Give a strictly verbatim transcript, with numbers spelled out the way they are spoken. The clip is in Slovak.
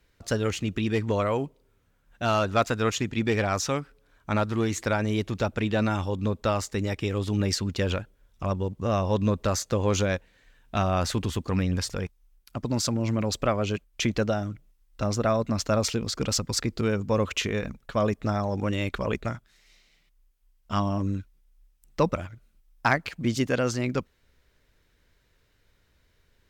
dvadsaťročný príbeh borov, dvadsaťročný príbeh rásoch a na druhej strane je tu tá pridaná hodnota z tej nejakej rozumnej súťaže alebo hodnota z toho, že sú tu súkromní investori. A potom sa môžeme rozprávať, že či teda tá zdravotná starostlivosť, ktorá sa poskytuje v boroch, či je kvalitná alebo nie je kvalitná. Um, Dobre. Ak by ti teraz niekto